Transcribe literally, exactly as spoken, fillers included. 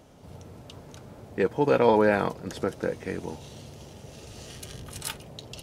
Yeah, pull that all the way out, inspect that cable.